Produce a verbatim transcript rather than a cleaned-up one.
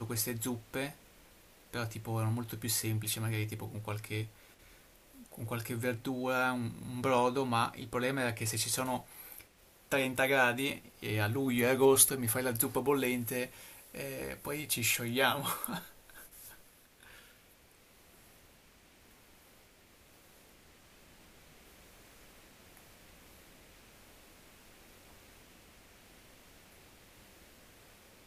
queste zuppe, però tipo erano molto più semplici, magari tipo con qualche, con qualche verdura, un, un brodo, ma il problema era che se ci sono trenta gradi e a luglio e agosto e mi fai la zuppa bollente, eh, poi ci sciogliamo.